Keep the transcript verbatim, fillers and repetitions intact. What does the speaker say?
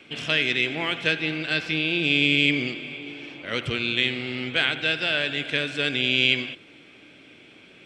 خير معتد أثيم عتل بعد ذلك زنيم.